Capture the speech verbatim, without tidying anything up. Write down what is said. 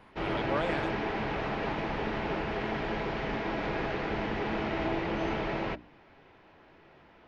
Where I am.